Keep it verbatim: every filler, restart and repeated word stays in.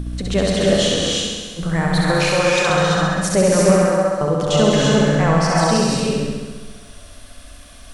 Suggest a dish, perhaps for a short time, and stay in a room with the children, Alice and Steve.